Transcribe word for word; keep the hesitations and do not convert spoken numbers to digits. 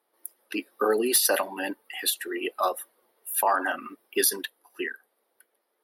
The early settlement history of Farnham isn't clear.